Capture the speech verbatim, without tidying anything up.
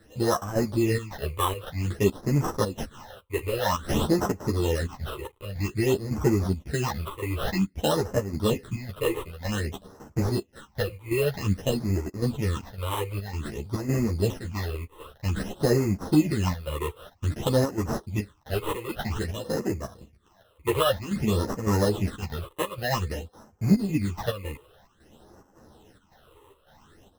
more ideas about you. So it's going to start to get more specific to the relationship and get more into the importance. So the key part of having great communication in marriage is it has good and positive influence in our ability of going and listening and staying true to one another and come out with a solution that help everybody. Because influence in a relationship is fundamentally, you need to determine